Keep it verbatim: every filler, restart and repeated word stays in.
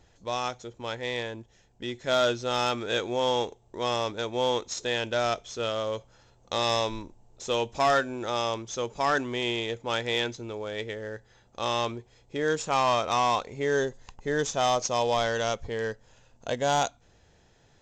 box with my hand because um, it won't um, it won't stand up. So um, so pardon um, so pardon me if my hand's in the way here. Um, here's how it all here here's how it's all wired up here. I got